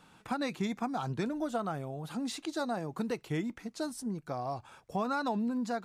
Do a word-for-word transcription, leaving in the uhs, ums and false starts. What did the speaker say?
판에 개입하면 안 되는 거잖아요. 상식이잖아요. 근데 개입했지 않습니까? 권한 없는 자가